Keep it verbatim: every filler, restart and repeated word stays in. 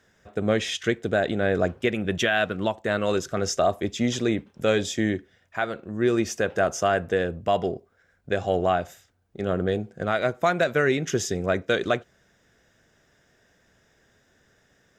the most strict about, you know, like getting the jab and lockdown, all this kind of stuff, it's usually those who haven't really stepped outside their bubble their whole life. You know what I mean? And I, I find that very interesting. Like, the, like,